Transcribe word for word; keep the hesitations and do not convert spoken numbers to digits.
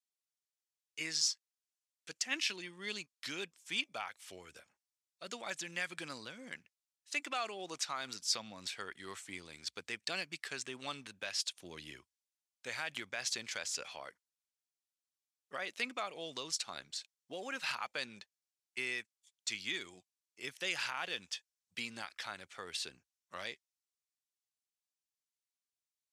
is potentially really good feedback for them. Otherwise, they're never going to learn. Think about all the times that someone's hurt your feelings, but they've done it because they wanted the best for you. They had your best interests at heart. Right? Think about all those times. What would have happened if, to you, if they hadn't been that kind of person, right?